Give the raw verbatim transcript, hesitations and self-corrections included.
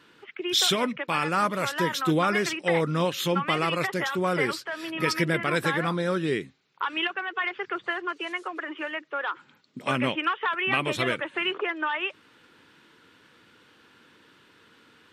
¿Son palabras textuales o no son palabras textuales? Que es que me parece que no me oye. A mí lo que me parece es que ustedes no tienen comprensión lectora. Porque ah, no. si no sabrían que lo que estoy diciendo ahí...